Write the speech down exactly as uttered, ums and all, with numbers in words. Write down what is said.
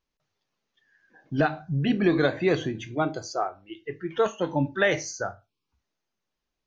La bibliografia sui cinquanta salmi è piuttosto complessa.